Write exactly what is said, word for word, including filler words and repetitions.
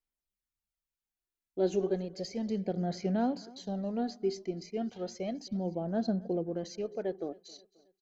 Les organitzacions internacionals són unes distincions recents molt bones en col·laboració per a tots.